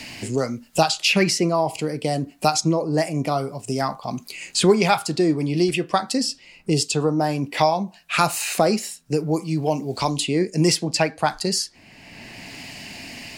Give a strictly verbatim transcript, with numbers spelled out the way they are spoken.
room. That's chasing after it again. That's not letting go of the outcome. So what you have to do when you leave your practice is to remain calm, have faith that what you want will come to you, and this will take practice.